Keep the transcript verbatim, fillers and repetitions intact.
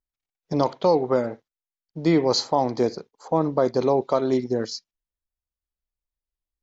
In October, D was founded, formed by the local leaders.